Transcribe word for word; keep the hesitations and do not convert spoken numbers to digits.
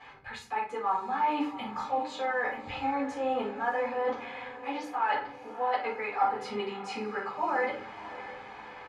perspective on life and culture and parenting and motherhood. I just thought, what a great opportunity to record